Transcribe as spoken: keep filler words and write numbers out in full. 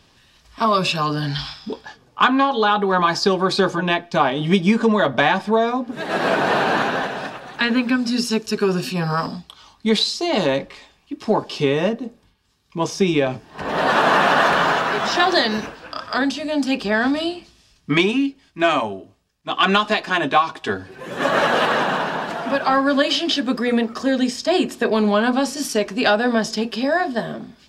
Hello, Sheldon. I'm not allowed to wear my Silver Surfer necktie. You, you can wear a bathrobe? I think I'm too sick to go to the funeral. You're sick? You poor kid. We'll see ya. Sheldon, aren't you gonna take care of me? Me? No. No, I'm not that kind of doctor. But our relationship agreement clearly states that when one of us is sick, the other must take care of them.